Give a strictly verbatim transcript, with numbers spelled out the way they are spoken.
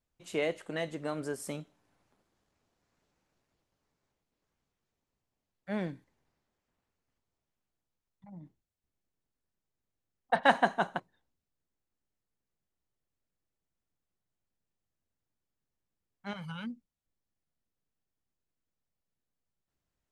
Ético, né? Digamos assim. Hum. Uhum.